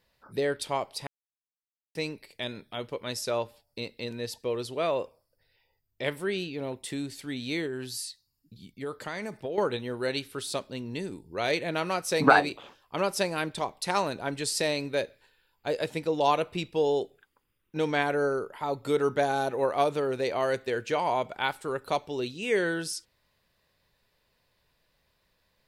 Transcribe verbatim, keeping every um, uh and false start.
their top talent. I think, and I put myself in, in this boat as well, every, you know, two, three years, you're kind of bored and you're ready for something new, right? And I'm not saying right. maybe, I'm not saying I'm top talent. I'm just saying that I, I think a lot of people, no matter how good or bad or other they are at their job, after a couple of years,